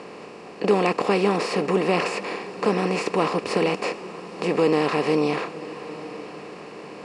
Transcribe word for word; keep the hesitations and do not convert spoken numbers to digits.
dont la croyance se bouleverse comme un espoir obsolète du bonheur à venir.